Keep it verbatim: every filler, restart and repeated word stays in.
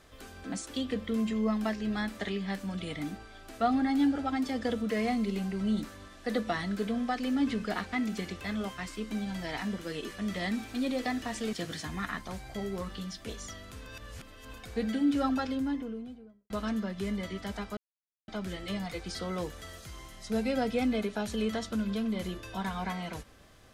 Meski gedung Juang empat puluh lima terlihat modern, bangunannya merupakan cagar budaya yang dilindungi. Kedepan, gedung empat puluh lima juga akan dijadikan lokasi penyelenggaraan berbagai event dan menyediakan fasilitas bersama atau co-working space. Gedung Juang empat puluh lima dulunya juga merupakan bagian dari tata kota Belanda yang ada di Solo, sebagai bagian dari fasilitas penunjang dari orang-orang Eropa.